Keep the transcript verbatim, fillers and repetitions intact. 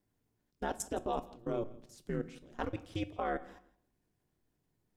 not step off the road spiritually? How do we keep our